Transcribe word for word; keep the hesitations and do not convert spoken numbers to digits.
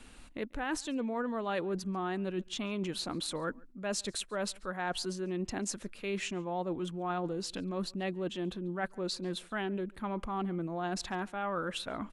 It passed into Mortimer Lightwood's mind that a change of some sort, best expressed perhaps as an intensification of all that was wildest and most negligent and reckless in his friend, had come upon him in the last half hour or so.